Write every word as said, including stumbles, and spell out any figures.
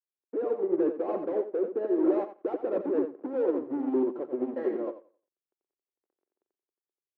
Tell me that y'all don't think that. Y'all, y'all gotta play still with you a couple weeks ago.